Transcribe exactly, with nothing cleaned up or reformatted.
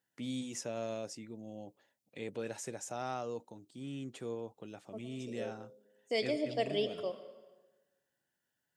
pizza, así como eh, poder hacer asados con quinchos, con la Ok. familia. Se oye Es, es súper muy bueno. rico.